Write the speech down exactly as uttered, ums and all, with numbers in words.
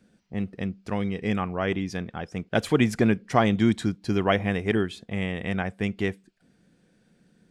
and, and throwing it in on righties. And I think that's what he's going to try and do to, to the right-handed hitters. And, and I think if